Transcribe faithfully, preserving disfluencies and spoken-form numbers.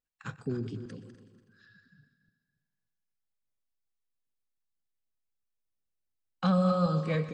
aku gitu. Oh, oke oke.